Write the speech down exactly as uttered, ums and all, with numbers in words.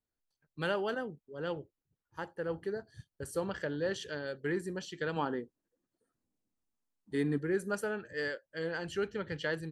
ما لو ولو ولو حتى لو كده، بس هو ما خلاش آه، بريز يمشي كلامه عليه. لان بريز مثلا، آه، آه، انشيلوتي ما كانش عايز